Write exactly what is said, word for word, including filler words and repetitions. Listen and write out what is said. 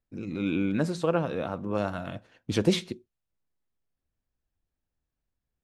ال- الناس الصغيره هت- مش هتشتم.